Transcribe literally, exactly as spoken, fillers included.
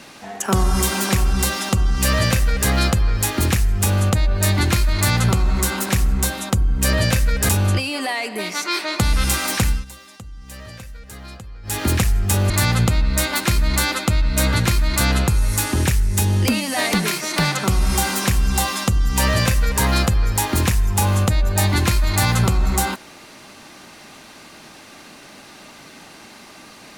Leave like this.